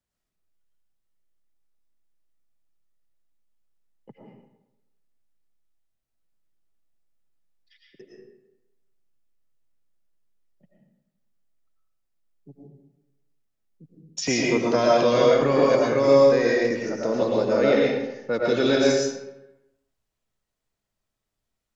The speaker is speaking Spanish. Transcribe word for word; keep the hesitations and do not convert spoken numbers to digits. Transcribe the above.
Sí, total, todo en pro, en pro de que a todos nos vaya bien. Por ejemplo, yo les,